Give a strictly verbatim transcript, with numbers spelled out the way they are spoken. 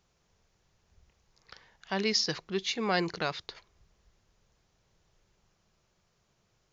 алиса включи майнкрафт